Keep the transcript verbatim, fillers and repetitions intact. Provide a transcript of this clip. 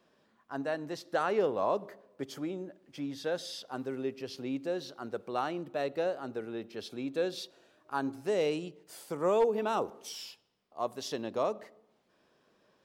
And then this dialogue between Jesus and the religious leaders and the blind beggar and the religious leaders, and they throw him out of the synagogue.